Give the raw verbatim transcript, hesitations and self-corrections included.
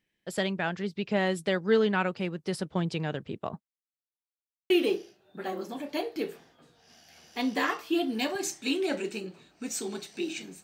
setting boundaries because they're really not okay with disappointing other people. Every day, but I was not attentive. And that he had never explained everything with so much patience.